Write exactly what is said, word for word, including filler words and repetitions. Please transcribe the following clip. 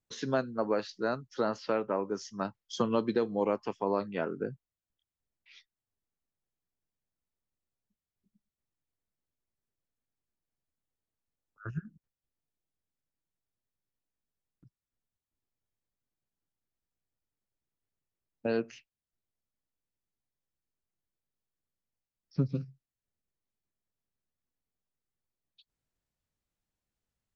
Osimhen'le başlayan transfer dalgasına. Sonra bir de Morata falan geldi. Hı hı. Evet.